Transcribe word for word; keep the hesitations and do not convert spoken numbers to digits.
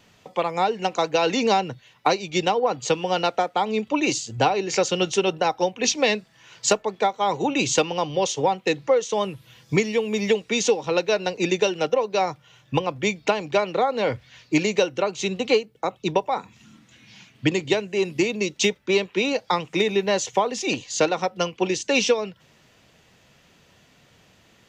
Parangal ng kagalingan ay iginawad sa mga natatanging pulis dahil sa sunod-sunod na accomplishment sa pagkakahuli sa mga most wanted person, milyong-milyong piso halaga ng illegal na droga, mga big-time gun runner, illegal drug syndicate at iba pa. Binigyan din din ni Chief P N P ang cleanliness policy sa lahat ng police station